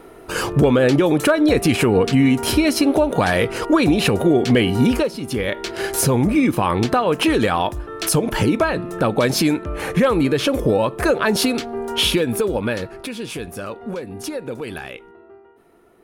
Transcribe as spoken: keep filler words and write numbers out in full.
我们用专业技术与贴心关怀为你守护每一个细节，从预防到治疗，从陪伴到关心，让你的生活更安心。选择我们，就是选择稳健的未来。